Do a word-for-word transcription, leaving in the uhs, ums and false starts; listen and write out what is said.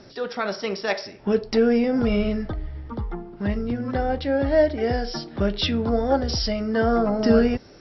Still trying to sing sexy. What do you mean when you nod your head yes, but you wanna say no? Do you?